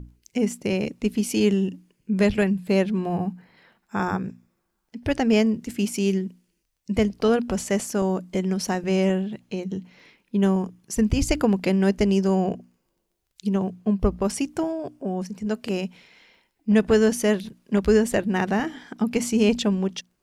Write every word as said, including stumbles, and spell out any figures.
este, difícil verlo enfermo, um, pero también difícil del todo el proceso, el no saber, el, you know, sentirse como que no he tenido, you know, un propósito, o sintiendo que no puedo hacer, no puedo hacer nada, aunque sí he hecho mucho.